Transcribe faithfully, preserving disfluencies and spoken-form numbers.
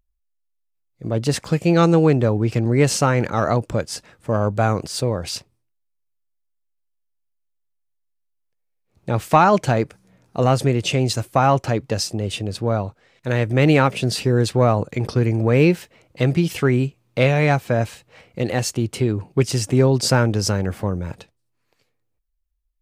And by just clicking on the window, we can reassign our outputs for our bounce source. Now, file type allows me to change the file type destination as well. And I have many options here as well, including WAV, M P three, A I F F, and S D two, which is the old Sound Designer format.